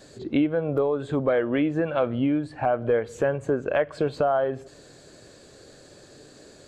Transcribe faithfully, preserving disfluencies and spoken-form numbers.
even those who by reason of use have their senses exercised,